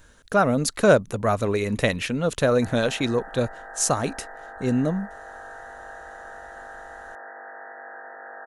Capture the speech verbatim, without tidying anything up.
Clarence curbed the brotherly intention of telling her she looked a sight in them.